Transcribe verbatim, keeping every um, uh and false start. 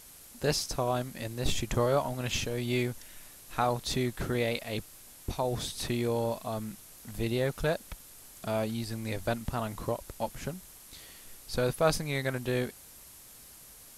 This time in this tutorial I'm going to show you how to create a pulse to your um, video clip uh, using the event pan and crop option. So the first thing you're going to do